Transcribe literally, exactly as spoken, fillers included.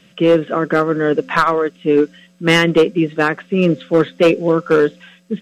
gives our governor the power to mandate these vaccines for state workers. The